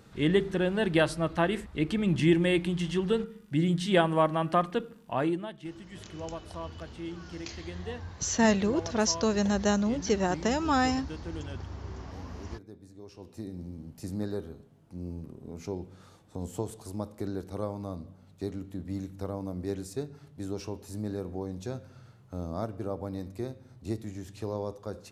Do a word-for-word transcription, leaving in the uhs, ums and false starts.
Электр энергиясына тариф эки миң жыйырма экинчи жылдын биринчи январынан тартып, айына жети жүз киловатт-саатка чейин керектегенде... Салют в Ростове-на-Дону, девятое мая. Эгерде бизге ошол тизмелер, ошол соц кызматкерлер тарабынан, жергиликтүү бийлик тарабынан берилсе, биз ошол тизмелер боюнча ар бир абонентке жети жүз киловаттка